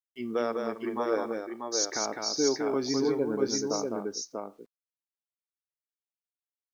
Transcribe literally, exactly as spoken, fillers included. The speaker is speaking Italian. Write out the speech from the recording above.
inverno, primavera, primavera, scarse o quasi nulle nell'estate.